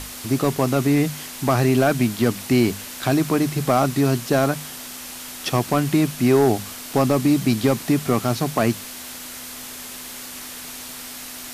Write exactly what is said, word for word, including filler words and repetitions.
ଅଧିକ ପଦବୀ ବାହାରିଲା ବିଜ୍ଞପ୍ତି। ଖାଲି ପଡ଼ିଥିବା ଦୁଇ ହଜାର ଛପନଟି ପିଓ ପଦବୀ ବିଜ୍ଞପ୍ତି ପ୍ରକାଶ ପାଇ